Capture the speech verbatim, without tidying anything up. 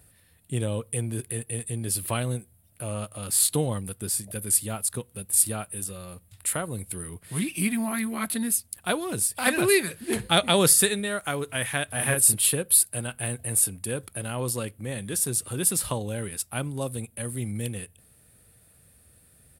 you know, in the in, in this violent uh, uh, storm that this that this yacht's go, that this yacht is uh, traveling through. Were you eating while you were watching this? I was. I yeah. believe it. I, I was sitting there. I, w- I had I had some chips and, and and some dip, and I was like, man, this is this is hilarious. I'm loving every minute